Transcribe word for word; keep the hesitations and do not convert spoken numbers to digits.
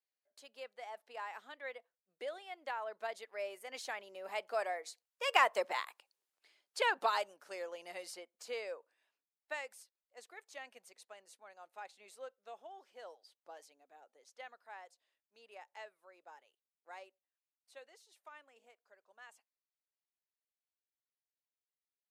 to give the F B I a one hundred billion dollars budget raise and a shiny new headquarters. They got their back. Joe Biden clearly knows it, too. Folks, as Griff Jenkins explained this morning on Fox News, look, the whole hill's buzzing about this. Democrats, media, everybody, right? So this has finally hit critical mass.